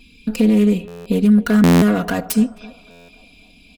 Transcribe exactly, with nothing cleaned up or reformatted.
Makerere eri Mukambwe wakati